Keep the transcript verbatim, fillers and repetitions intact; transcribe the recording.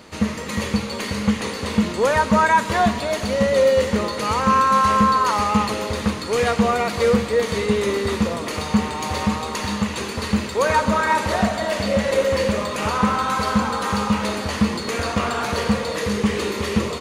Foi agora que eu cheguei, dona. Foi agora que eu cheguei, dona. Foi agora que eu cheguei, dona.